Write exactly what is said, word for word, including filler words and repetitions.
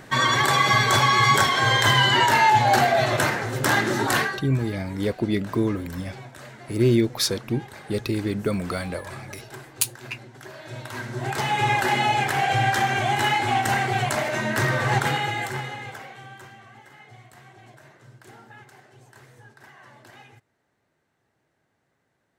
Ttiimu yange yakubye ggoolo nnya era ey'okusatu yateebeddwa muganda wange.